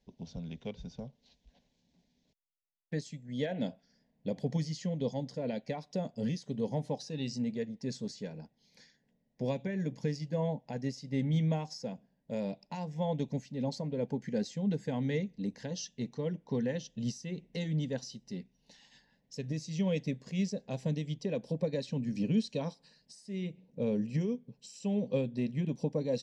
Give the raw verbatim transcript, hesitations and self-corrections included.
au sein de l'école, c'est ça? P S U Guyane, la proposition de rentrer à la carte risque de renforcer les inégalités sociales. Pour rappel, le président a décidé mi-mars, euh, avant de confiner l'ensemble de la population, de fermer les crèches, écoles, collèges, lycées et universités. Cette décision a été prise afin d'éviter la propagation du virus, car ces euh, lieux sont euh, des lieux de propagation